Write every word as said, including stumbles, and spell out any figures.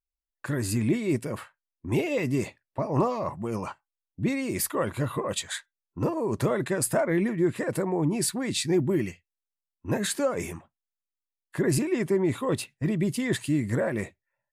Крозелитов, меди полно было. Бери сколько хочешь. Ну, только старые люди к этому не свычны были. На что им? Крозелитами хоть ребятишки играли,